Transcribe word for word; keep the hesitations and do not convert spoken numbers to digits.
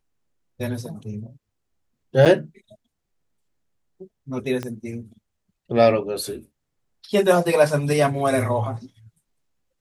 Tiene sentido. ¿Eh? No tiene sentido. Claro que sí. ¿Quién te hace que la sandía muere roja?